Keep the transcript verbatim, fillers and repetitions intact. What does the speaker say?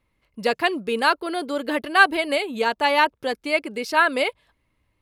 जखन बिना कोनो दुर्घटना भेने यातायात प्रत्येक दिशा मे